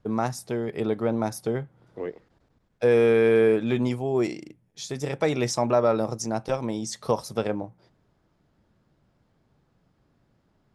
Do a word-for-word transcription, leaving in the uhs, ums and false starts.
le Master et le Grandmaster. Oui. Euh, le niveau, est- je te dirais pas il est semblable à l'ordinateur, mais il se corse vraiment.